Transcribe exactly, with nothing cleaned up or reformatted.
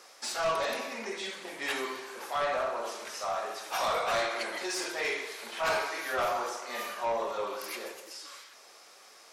So anything that you can do to find out what's inside, it's fun. I can anticipate and try to figure out what's in all of those gifts.